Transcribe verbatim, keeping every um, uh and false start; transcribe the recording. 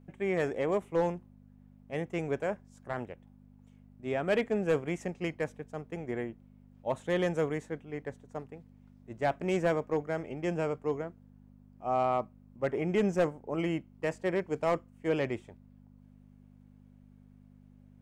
country has ever flown anything with a scramjet. The Americans have recently tested something, the Australians have recently tested something, the Japanese have a program, Indians have a program, uh, but Indians have only tested it without fuel addition.